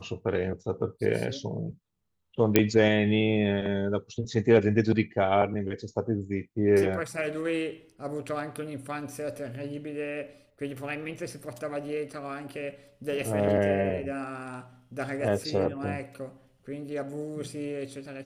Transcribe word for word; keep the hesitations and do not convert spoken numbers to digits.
sofferenza Sì, perché sì. sono dei geni, eh, dopo sentire la gente giudicarli, invece state zitti. Sì, poi E... sai, lui ha avuto anche un'infanzia terribile, quindi probabilmente si portava dietro anche delle ferite eh, da, da eh, ragazzino, certo. ecco, quindi abusi, eccetera,